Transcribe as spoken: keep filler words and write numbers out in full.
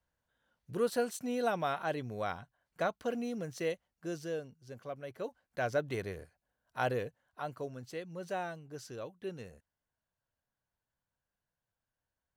ब्रुसेल्सनि लामा-आरिमुआ गाबफोरनि मोनसे गोजों जोंख्लाबनायखौ दाजाबदेरो आरो आंखौ मोनसे मोजां गोसोआव दोनो।